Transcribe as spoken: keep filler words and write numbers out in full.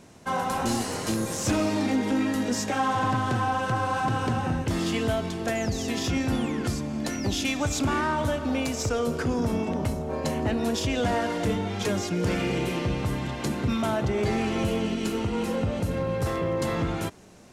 Zooming through the sky, she loved fancy shoes, and she would smile at me so cool. And when she laughed, it just made my day.